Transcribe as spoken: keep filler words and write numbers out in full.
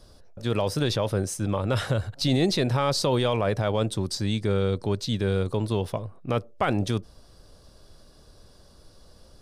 就老师的小粉丝嘛。那几年前他受邀来台湾主持一个国际的工作坊，那办就